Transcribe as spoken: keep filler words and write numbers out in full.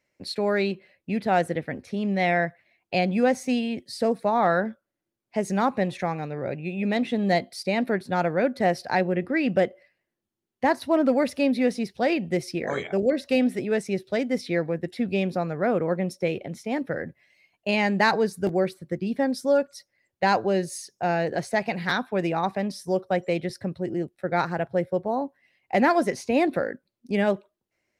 story. Utah is a different team there. And U S C so far has not been strong on the road. You, you mentioned that Stanford's not a road test. I would agree, but that's one of the worst games U S C's played this year. Oh, yeah. The worst games that U S C has played this year were the two games on the road, Oregon State and Stanford. And that was the worst that the defense looked. That was uh, a second half where the offense looked like they just completely forgot how to play football. And that was at Stanford. You know,